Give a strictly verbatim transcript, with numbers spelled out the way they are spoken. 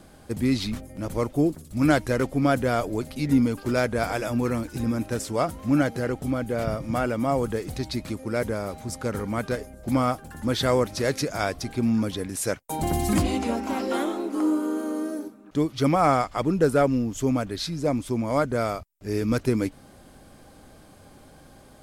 da beji na farko, muna tare kuma da wakili mai kula da al'amuran ilmantarwa, muna tare kuma da malama wadda ita ce ke kula da fuskar mata kuma mashawarciya ce a cikin majalisar. To jama'a abinda za mu soma da shi za mu somawa da eh, mataimaki.